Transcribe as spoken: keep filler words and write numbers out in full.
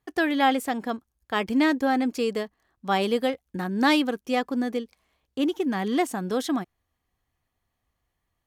തൊഴിലാളി സംഘം കഠിനാധ്വാനം ചെയ്ത് വയലുകൾ നന്നായി വൃത്തിയാക്കുന്നതിൽ എനിക്ക് നല്ല സന്തോഷമായി.